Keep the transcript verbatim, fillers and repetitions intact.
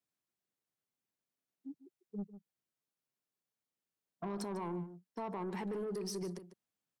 اه طبعا طبعا بحب النودلز جدا.